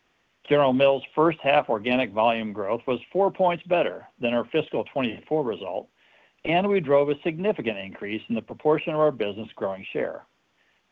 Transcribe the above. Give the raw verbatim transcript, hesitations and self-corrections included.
General Mills' first half organic volume growth was four points better than our fiscal twenty-four result, and we drove a significant increase in the proportion of our business growing share.